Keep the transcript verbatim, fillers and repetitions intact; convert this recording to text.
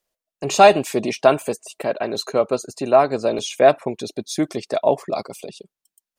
Entscheidend für die Standfestigkeit eines Körpers ist die Lage seines Schwerpunktes bezüglich der Auflagefläche.